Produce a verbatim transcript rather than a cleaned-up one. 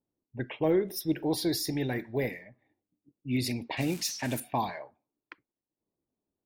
The clothes would also simulate wear using paint and a file.